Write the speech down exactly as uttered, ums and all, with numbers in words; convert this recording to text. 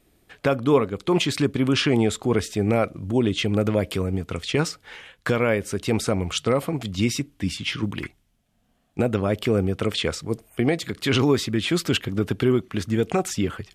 так дорого, в том числе превышение скорости на более чем на два километра в час, карается тем самым штрафом в десять тысяч рублей. На два километра в час. Вот понимаете, как тяжело себя чувствуешь, когда ты привык плюс девятнадцать ехать,